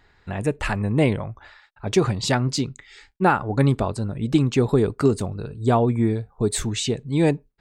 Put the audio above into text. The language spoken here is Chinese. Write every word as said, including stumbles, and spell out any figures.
来在谈的内容啊就很相近，那我跟你保证了，一定就会有各种的邀约会出现，因为